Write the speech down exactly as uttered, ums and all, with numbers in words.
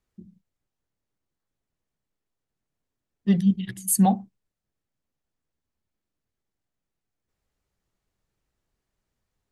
de divertissement.